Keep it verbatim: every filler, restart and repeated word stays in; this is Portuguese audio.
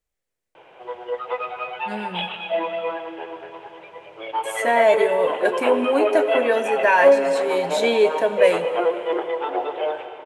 Hum. Sério, eu tenho muita curiosidade de de ir também.